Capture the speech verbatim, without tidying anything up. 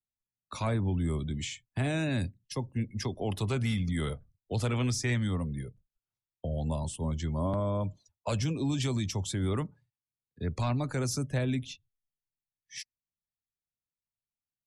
Kayboluyor demiş. He, çok çok ortada değil diyor. O tarafını sevmiyorum diyor. Ondan sonracığıma Acun Ilıcalı'yı çok seviyorum. E, parmak arası terlik